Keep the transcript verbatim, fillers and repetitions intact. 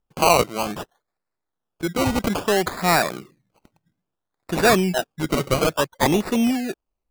hard ones. You're doing the controlled time. Because then, you can set up anything you